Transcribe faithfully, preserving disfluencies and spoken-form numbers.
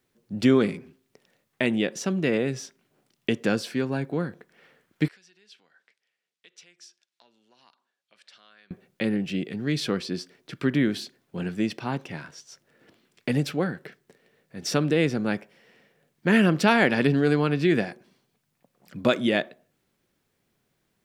doing. And yet some days it does feel like work, because it is work. It takes a lot of time, energy, and resources to produce one of these podcasts. And it's work. And some days I'm like, man, I'm tired. I didn't really want to do that. But yet,